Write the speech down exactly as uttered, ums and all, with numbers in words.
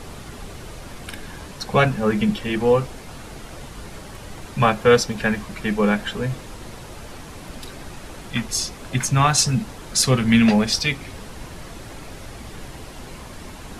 It's quite an elegant keyboard. My first mechanical keyboard actually. It's it's nice and sort of minimalistic.